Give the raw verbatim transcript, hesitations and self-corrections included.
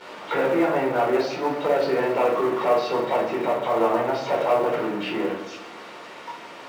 Prèviament havia sigut president del grup del seu partit al Parlament Estatal de Cringiers.